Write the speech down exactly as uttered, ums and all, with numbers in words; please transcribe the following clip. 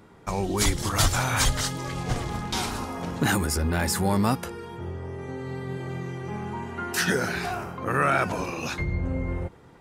Away, brother. That was a nice warm-up. Rabble.